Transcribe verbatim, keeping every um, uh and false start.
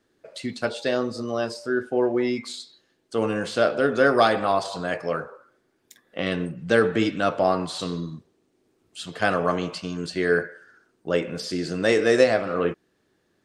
two touchdowns in the last three or four weeks, throwing intercept. They're they're riding Austin Eckler, and they're beating up on some some kind of rummy teams here late in the season. They they they haven't really